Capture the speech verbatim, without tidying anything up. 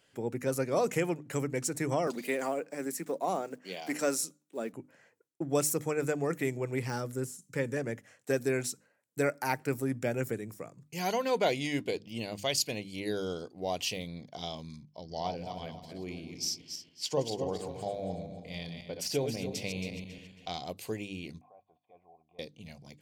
Well, because like, oh, COVID, COVID makes it too hard. We can't have these people on yeah. because like, what's the point of them working when we have this pandemic that there's they're actively benefiting from? Yeah, I don't know about you, but you know, if I spent a year watching um, a lot of my employees struggle to work from home and but still maintain uh, a pretty impressive schedule to get, you know, like